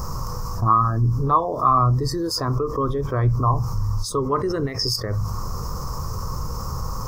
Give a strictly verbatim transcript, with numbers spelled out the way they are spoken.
Uh, now uh, this is a sample project right now. So what is the next step?